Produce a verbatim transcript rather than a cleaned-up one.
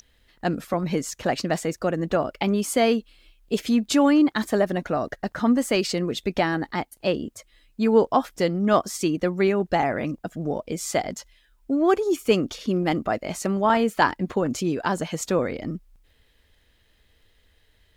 um, from his collection of essays, God in the Dock. And you say, if you join at eleven o'clock a conversation which began at eight, you will often not see the real bearing of what is said. What do you think he meant by this, and why is that important to you as a historian?